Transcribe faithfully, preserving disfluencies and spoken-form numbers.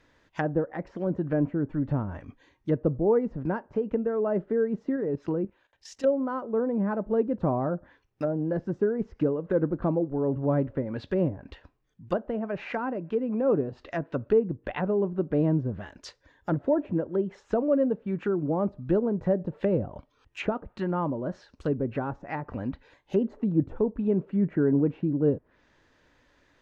had their excellent adventure through time. Yet the boys have not taken their life very seriously, still not learning how to play guitar, a necessary skill if they're to become a worldwide famous band. But they have a shot at getting noticed at the big Battle of the Bands event. Unfortunately, someone in the future wants Bill and Ted to fail. Chuck Denomalous, played by Joss Ackland, hates the utopian future in which he lives.